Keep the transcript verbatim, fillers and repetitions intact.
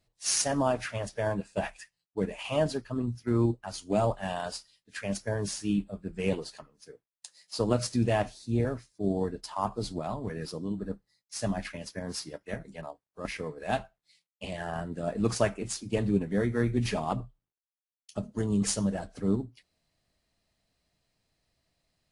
semi-transparent effect, where the hands are coming through as well as the transparency of the veil is coming through. So let's do that here for the top as well, where there's a little bit of semi-transparency up there. Again, I'll brush over that. And uh, it looks like it's, again, doing a very, very good job of bringing some of that through.